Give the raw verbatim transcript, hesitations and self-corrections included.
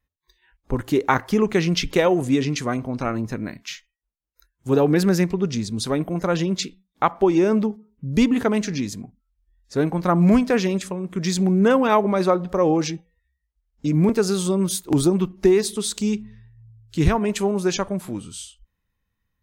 Porque aquilo que a gente quer ouvir, a gente vai encontrar na internet. Vou dar o mesmo exemplo do dízimo. Você vai encontrar gente apoiando biblicamente o dízimo. Você vai encontrar muita gente falando que o dízimo não é algo mais válido para hoje. E muitas vezes usando, usando textos que, que realmente vão nos deixar confusos.